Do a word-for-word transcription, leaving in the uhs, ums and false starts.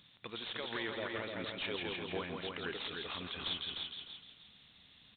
but the discovery of their presence chills the buoyant spirits of the hunters.